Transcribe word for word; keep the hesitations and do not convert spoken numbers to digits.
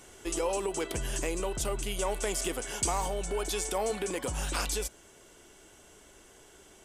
Yola whipping, ain't no turkey on Thanksgiving. My homeboy just domed the nigga. I just